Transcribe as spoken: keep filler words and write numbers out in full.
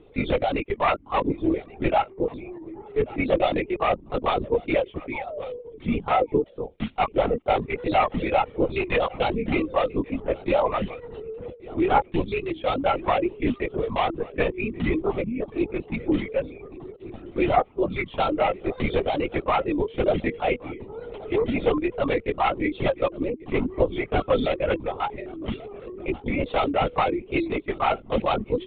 Three लगाने के बाद हम विराट कोहली, थ्री लगाने के बाद अरबाज को किया शुक्रिया। जी हाँ दोस्तों, अफगानिस्तान के खिलाफ विराट कोहली ने अफगानी गेंदबाजों की धज्जियां उड़ा दी। विराट कोहली ने शानदार पारी खेलते हुए मात्र तैंतीस गेंदों में ही अपनी गलती पूरी कर ली। विराट कोहली शानदार सिक्स लगाने के बाद इमोशनल दिखाई दिए, क्योंकि लंबे समय के बाद एशिया कप में किंग कोहली का पल्ला गरज रहा है। इसलिए शानदार पारी खेलने के बाद भगवान को